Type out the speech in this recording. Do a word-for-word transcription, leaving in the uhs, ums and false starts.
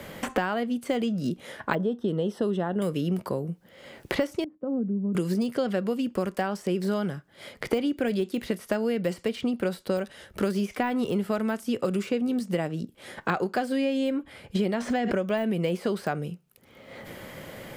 Stále více lidí a děti nejsou žádnou výjimkou. Přesně z toho důvodu vznikl webový portál SafeZóna, který pro děti představuje bezpečný prostor pro získání informací o duševním zdraví a ukazuje jim, že na své problémy nejsou sami.